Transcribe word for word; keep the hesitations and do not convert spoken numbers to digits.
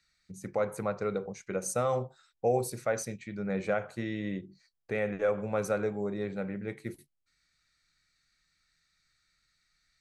se pode ser material da conspiração, ou se faz sentido, né? Já que tem ali algumas alegorias na Bíblia que